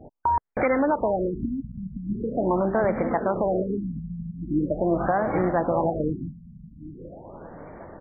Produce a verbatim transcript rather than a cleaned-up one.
Tenemos la programación en el momento de que el catorce de enero y va a quedar la